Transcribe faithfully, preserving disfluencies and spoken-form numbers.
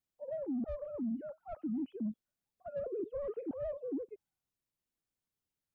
contributions.